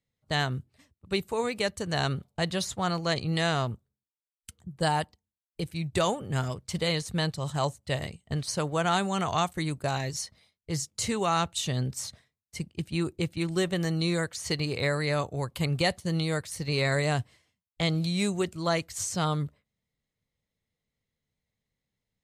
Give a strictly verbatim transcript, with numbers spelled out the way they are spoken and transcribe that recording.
them. Before we get to them, I just want to let you know that if you don't know, today is Mental Health Day. And so what I want to offer you guys is two options. To, if you if you live in the New York City area or can get to the New York City area and you would like some